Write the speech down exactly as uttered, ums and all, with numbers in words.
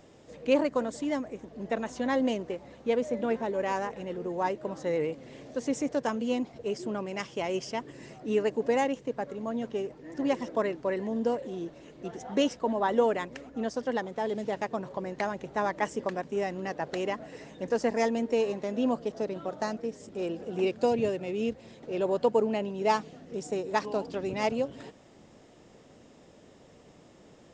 que es reconocida internacionalmente y a veces no es valorada en el Uruguay como se debe. Entonces esto también es un homenaje a ella y recuperar este patrimonio que tú viajas por el, por el mundo y, y ves cómo valoran, y nosotros lamentablemente acá nos comentaban que estaba casi convertida en una tapera. Entonces realmente entendimos que esto era importante, el, el directorio de MEVIR eh, lo votó por unanimidad, ese gasto extraordinario.